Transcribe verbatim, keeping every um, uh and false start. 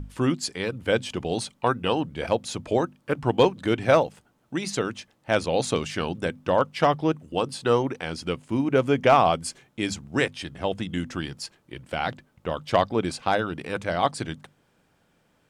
Fruits and vegetables are known to help support and promote good health. Research has also shown that dark chocolate, once known as the food of the gods, is rich in healthy nutrients. In fact, dark chocolate is higher in antioxidant